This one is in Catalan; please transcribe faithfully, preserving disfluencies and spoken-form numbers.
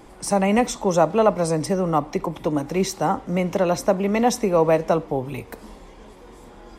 Serà inexcusable la presència d'un òptic optometrista mentre l'establiment estiga obert al públic.